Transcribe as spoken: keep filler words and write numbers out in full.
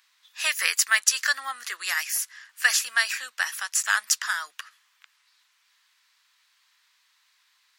Hefyd, mae digon o amrywiaeth, felly mae rhywbeth at ddant pawb.